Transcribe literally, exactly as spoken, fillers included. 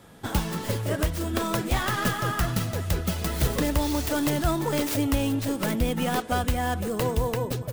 Me voy mucho nero mwezi n'enjuba n'ebyapa byabyo